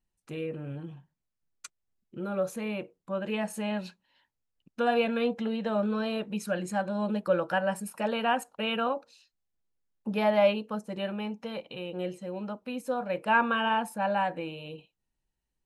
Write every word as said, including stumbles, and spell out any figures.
Este, mm, no lo sé, podría ser, todavía no he incluido, no he visualizado dónde colocar las escaleras, pero ya de ahí posteriormente en el segundo piso, recámara, sala de